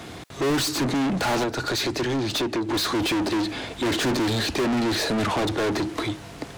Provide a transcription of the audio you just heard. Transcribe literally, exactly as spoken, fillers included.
өөрсдийн таалагдах гэж хэрэг хичээдэг бүс хүчүүдийг ярьж үүд ихтэй нэг их сонирхоод байдаггүй.